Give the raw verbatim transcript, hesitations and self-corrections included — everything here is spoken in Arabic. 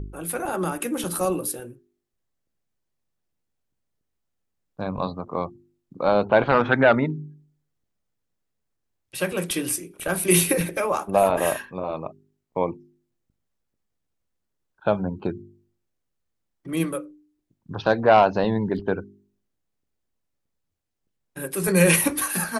الفرقة ما اكيد مش هتخلص يعني. فاهم قصدك اه. آه، تعرف انا بشجع مين؟ شكلك تشيلسي مش عارف ليه. اوعى. لا لا لا لا خالص. خمن كده. مين بقى؟ بشجع زعيم انجلترا. توتنهام.